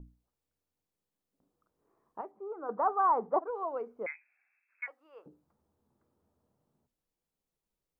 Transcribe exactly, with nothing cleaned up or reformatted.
Афина, давай, здоровайся.